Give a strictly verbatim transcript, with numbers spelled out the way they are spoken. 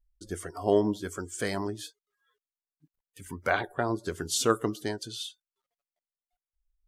different homes, different families, different backgrounds, different circumstances.